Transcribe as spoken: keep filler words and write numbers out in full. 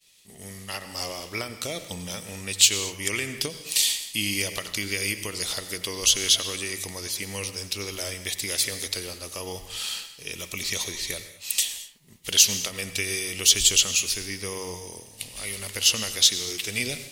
un arma blanca, una, un hecho violento, y a partir de ahí pues dejar que todo se desarrolle, como decimos, dentro de la investigación que está llevando a cabo eh, la Policía Judicial. Presuntamente los hechos han sucedido, hay una persona que ha sido detenida